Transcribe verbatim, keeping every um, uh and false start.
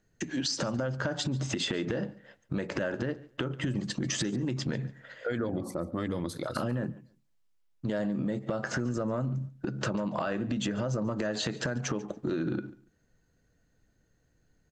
Standart kaç nit şeyde? Mac'lerde dört yüz nit mi? üç yüz elli nit mi? Öyle olması lazım. Öyle olması lazım. Aynen. Yani Mac baktığın zaman e, tamam ayrı bir cihaz ama gerçekten çok e,